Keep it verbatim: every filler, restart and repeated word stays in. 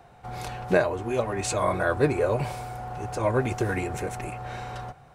Now, as we already saw in our video, it's already thirty and fifty.